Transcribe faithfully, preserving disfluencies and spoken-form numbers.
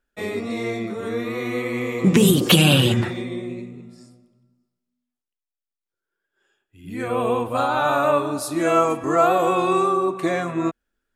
B-Game. Your vows, your broken